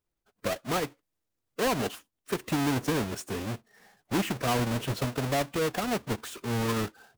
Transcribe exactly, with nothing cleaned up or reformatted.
But, Mike, we're almost fifteen minutes into this thing. We should probably mention something about uh, comic books or